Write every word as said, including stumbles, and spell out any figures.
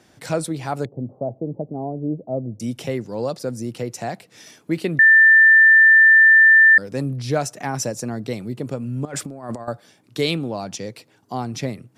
Because we have the compression technologies of Z K rollups, of Z K Tech, we can than just assets in our game. We can put much more of our game logic on chain.